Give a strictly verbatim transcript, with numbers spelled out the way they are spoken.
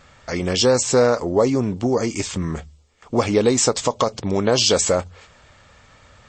أي نجاسة وينبوع إثم، وهي ليست فقط منجسة